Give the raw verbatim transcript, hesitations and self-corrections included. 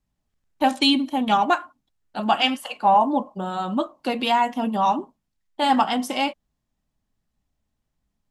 Theo team, theo nhóm ạ. Là bọn em sẽ có một ờ, mức ca pê i theo nhóm. Thế là bọn em sẽ